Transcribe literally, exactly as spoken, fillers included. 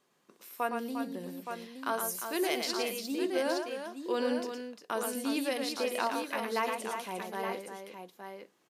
von Liebe. Aus Fülle entsteht Liebe und aus Liebe entsteht auch eine Leichtigkeit, weil